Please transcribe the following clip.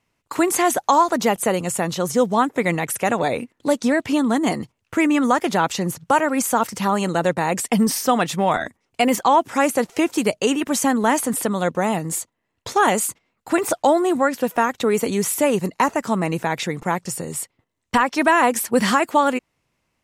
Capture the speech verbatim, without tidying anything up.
Quince has all the jet-setting essentials you'll want for your next getaway, like European linen, premium luggage options, buttery soft Italian leather bags, and so much more. And is all priced at fifty to eighty percent less than similar brands. Plus, Quince only works with factories that use safe and ethical manufacturing practices. Pack your bags with high-quality...